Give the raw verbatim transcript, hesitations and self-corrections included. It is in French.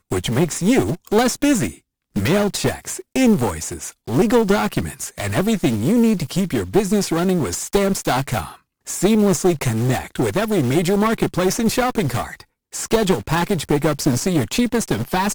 which makes you less busy. Mail checks, invoices, legal documents, and everything you need to keep your business running with Stamps dot com. Seamlessly connect with every major marketplace and shopping cart. Schedule package pickups and see your cheapest and fastest